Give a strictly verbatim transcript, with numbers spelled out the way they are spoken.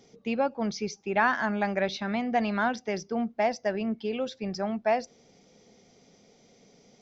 activa consistirà en l'engreixament d'animals des d'un pes de vint quilos fins a un pes